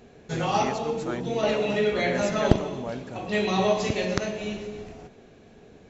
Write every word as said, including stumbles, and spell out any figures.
Facebook finally अपने माँ बाप से कहता था कि